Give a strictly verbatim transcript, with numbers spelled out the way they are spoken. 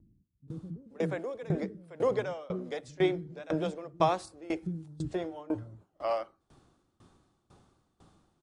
But if I do get a, if I do get a get stream, then I'm just going to pass the stream on uh,